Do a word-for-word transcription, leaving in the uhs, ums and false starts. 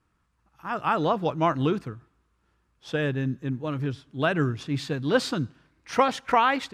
I, I love what Martin Luther said in, in one of his letters. He said, listen, trust Christ